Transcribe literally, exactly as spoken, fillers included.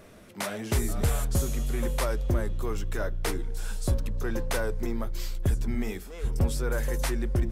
в моей жизни. Суки прилипают к моей коже как пыль. Сутки пролетают мимо, это миф. Мусора хотели придать